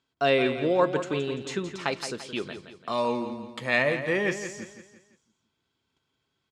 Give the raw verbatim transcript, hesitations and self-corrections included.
A war between two types of human. Okay, this...